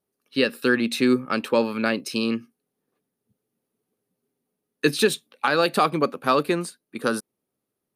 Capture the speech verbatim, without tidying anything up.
He had thirty-two on twelve of nineteen. It's just, I like talking about the Pelicans because